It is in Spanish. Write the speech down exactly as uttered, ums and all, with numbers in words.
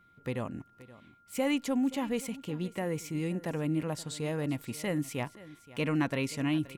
Perón. Se ha dicho muchas veces que Evita decidió intervenir la sociedad de beneficencia, que era una tradicional institución